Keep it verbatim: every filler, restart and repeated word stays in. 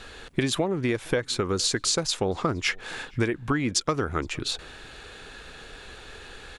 It is one of the effects of a successful hunch that it breeds other hunches.